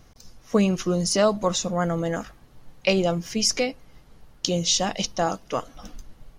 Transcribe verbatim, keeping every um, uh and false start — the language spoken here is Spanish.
Fue influenciado por su hermano menor, Aidan Fiske, quien ya estaba actuando.